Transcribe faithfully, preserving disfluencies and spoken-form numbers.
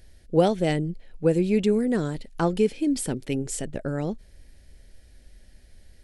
"Well, then, whether you do or not, I'll give him something," said the Earl.